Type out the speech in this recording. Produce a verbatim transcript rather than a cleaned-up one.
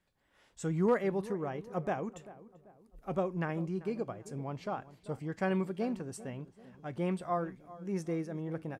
So you are able to write about about ninety gigabytes in one shot. So if you're trying to move a game to this thing, uh, games are these days, I mean, you're looking at